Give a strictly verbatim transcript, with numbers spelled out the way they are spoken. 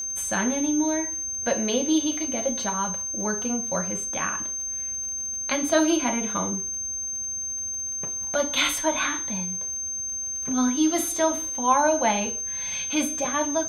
son anymore, but maybe he could get a job working for his dad. And so he headed home. But guess what happened? Well, he was still far away. His dad looked